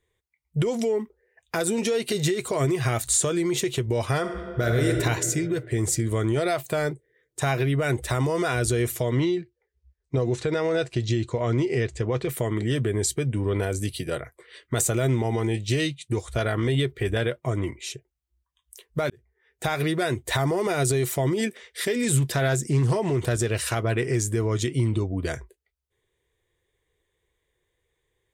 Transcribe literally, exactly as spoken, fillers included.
دوم، از اون جایی که جیک و آنی هفت سالی میشه که با هم برای تحصیل به پنسیلوانیا رفتن، تقریباً تمام اعضای فامیل، ناگفته نماند که جیک و آنی ارتباط فامیلی به نسبت دور و نزدیکی دارن. مثلا مامان جیک دخترعمه پدر آنی میشه. بله، تقریباً تمام اعضای فامیل خیلی زودتر از اینها منتظر خبر ازدواج این دو بودند.